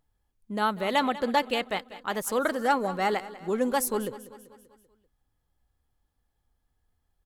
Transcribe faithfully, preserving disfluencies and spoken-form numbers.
நான் விலை மட்டும் தான் கேட்பேன், அத சொல்றது தான் உன் வேல. ஒழுங்கா சொல்லு.